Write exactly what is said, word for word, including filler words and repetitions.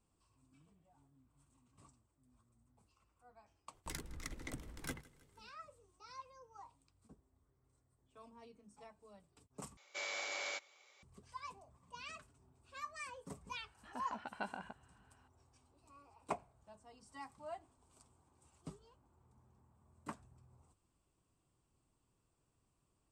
Perfect. That was another wood. Show them how you can stack wood. But that's how I stack wood. That's how you stack wood?